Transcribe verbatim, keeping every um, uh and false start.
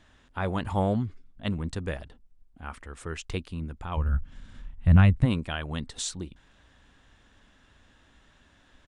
I went home and went to bed, after first taking the powder, and I think I went to sleep.